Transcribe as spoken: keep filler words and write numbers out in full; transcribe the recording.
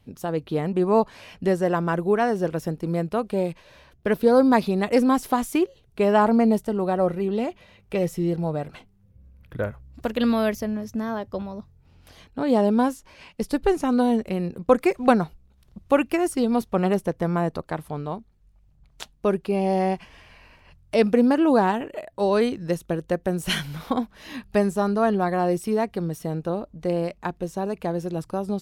sabe quién, vivo desde la amargura, desde el resentimiento, que prefiero imaginar, es más fácil quedarme en este lugar horrible que decidir moverme. Claro. Porque el moverse no es nada cómodo. No, y además estoy pensando en, en ¿por qué? Bueno, ¿por qué decidimos poner este tema de tocar fondo? Porque en primer lugar, hoy desperté pensando, pensando en lo agradecida que me siento de, a pesar de que a veces las cosas no,